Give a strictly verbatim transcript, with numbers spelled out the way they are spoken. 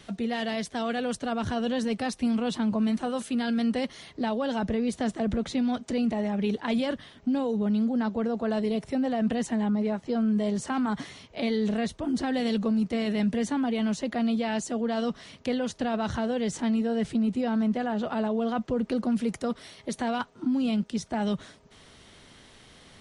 Pilar, a esta hora los trabajadores de Casting Rosa han comenzado finalmente la huelga prevista hasta el próximo treinta de abril. Ayer no hubo ningún acuerdo con la dirección de la empresa en la mediación del Sama. El responsable del comité de empresa, Mariano Secanella, ha asegurado que los trabajadores han ido definitivamente a la, a la huelga porque el conflicto estaba muy enquistado.